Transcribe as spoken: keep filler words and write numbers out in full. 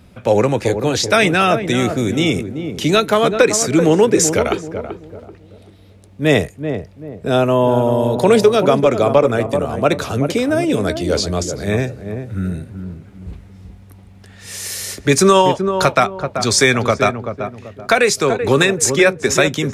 やっぱ俺も結婚したいなっていうふうに気が変わったりするものですから。ねえ、あのー、この人が頑張る頑張らないっていうのはあまり関係ないような気がしますね。うん、別の方、女性の方、彼氏とごねん付き合って最近